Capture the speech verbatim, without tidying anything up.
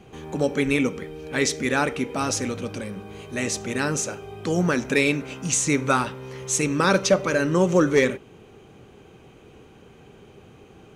Como Penélope, a esperar que pase el otro tren. La esperanza toma el tren y se va, se marcha para no volver.